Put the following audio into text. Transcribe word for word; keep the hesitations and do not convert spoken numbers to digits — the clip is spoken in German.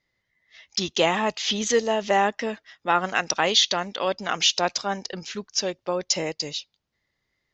Die Gerhard-Fieseler-Werke waren an drei Standorten am Stadtrand im Flugzeugbau tätig.